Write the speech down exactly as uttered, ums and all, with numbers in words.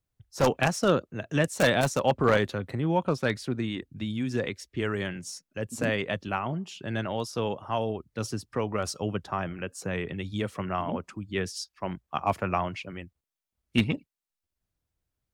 So as a, let's say as an operator, can you walk us like through the, the user experience, let's mm-hmm. say at launch, and then also how does this progress over time, let's say in a year from now mm-hmm. or two years from after launch, I mean? Mm-hmm.